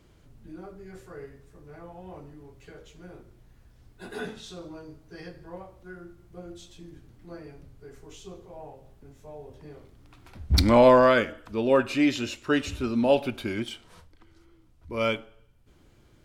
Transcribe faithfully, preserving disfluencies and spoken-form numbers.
Do not be afraid. From now on you will catch men. So when they had brought their boats to land, they forsook all and followed him. All right. The Lord Jesus preached to the multitudes, but